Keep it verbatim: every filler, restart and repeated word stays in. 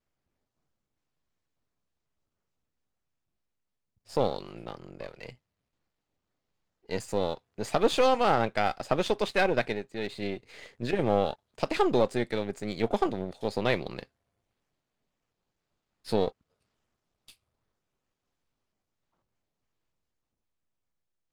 そうなんだよね。え、そう。でサブショはまあなんか、サブショとしてあるだけで強いし、ジュも縦ハンドは強いけど別に横ハンドもこそないもんね。そう。